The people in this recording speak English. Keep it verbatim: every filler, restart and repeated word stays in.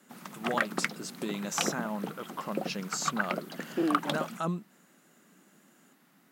white as being a sound of crunching snow. Mm. Now, um,